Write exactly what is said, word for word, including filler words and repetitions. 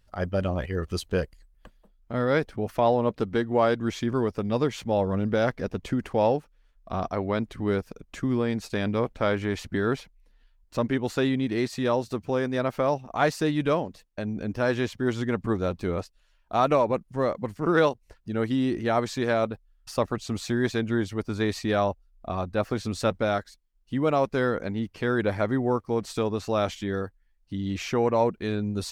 I bet on it here with this pick. All right. Well, following up the big wide receiver with another small running back at the two twelve, uh, I went with Tulane standout, Tyjae Spears. Some people say you need A C Ls to play in the N F L. I say you don't, and and Tyjae Spears is going to prove that to us. Uh, no, but for but for real, you know, he he obviously had suffered some serious injuries with his A C L, uh, definitely some setbacks. He went out there and he carried a heavy workload still this last year. He showed out in the